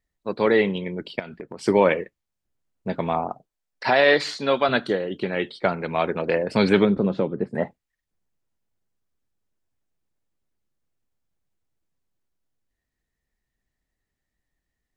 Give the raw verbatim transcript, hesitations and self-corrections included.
のトレーニングの期間ってこうすごい、なんかまあ、耐え忍ばなきゃいけない期間でもあるので、その自分との勝負ですね。